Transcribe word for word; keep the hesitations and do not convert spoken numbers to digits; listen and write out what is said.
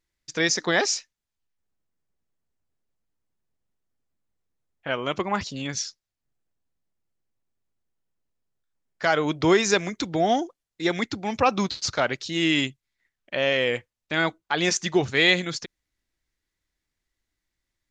Três você conhece? Relâmpago Marquinhos. Cara, o dois é muito bom e é muito bom pra adultos, cara, que é, tem aliança de governos,